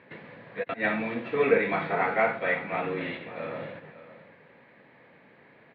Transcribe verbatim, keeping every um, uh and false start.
yang muncul dari masyarakat baik melalui uh,